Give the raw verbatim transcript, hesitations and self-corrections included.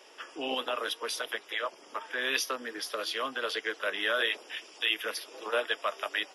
hubo una respuesta efectiva por parte de esta administración, de la Secretaría de, de Infraestructura del departamento.